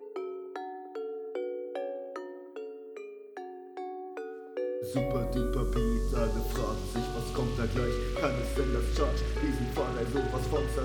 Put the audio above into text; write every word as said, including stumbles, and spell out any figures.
Super duper Beat, alle fragen sich, was kommt da gleich? Kann es denn das Charge diesen Fall, also was von